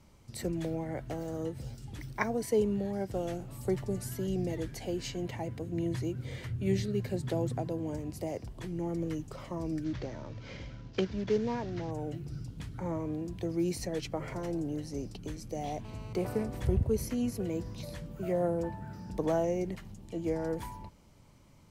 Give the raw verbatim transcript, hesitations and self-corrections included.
to more of, I would say more of a frequency meditation type of music, usually because those are the ones that normally calm you down. If you did not know, um, the research behind music is that different frequencies make your blood, your